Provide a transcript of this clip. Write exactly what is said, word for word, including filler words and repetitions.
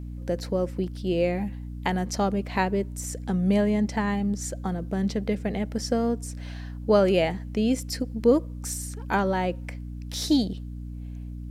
The twelve-week year and Atomic Habits a million times on a bunch of different episodes. Well, yeah, these two books are like key,